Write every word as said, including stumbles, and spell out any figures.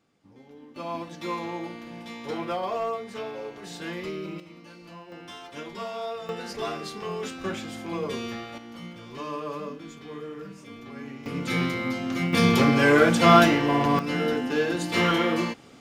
Old dogs go, old dogs always seem to know that love is life's most precious flow, and love is worth the waiting. When their time on earth is through,